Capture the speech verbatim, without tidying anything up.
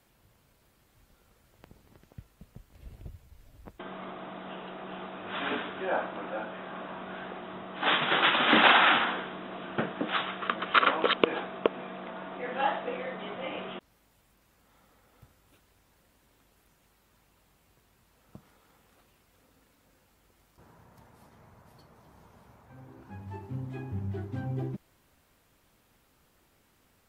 Yeah, with that. Your butt's bigger than you think.